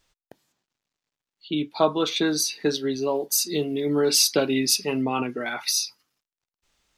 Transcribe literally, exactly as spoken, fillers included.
He publishes his results in numerous studies and monographs.